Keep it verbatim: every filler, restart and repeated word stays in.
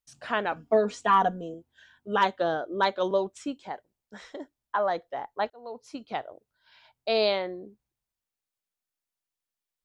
kind of burst out of me like a like a little tea kettle. I like that, like a little tea kettle. And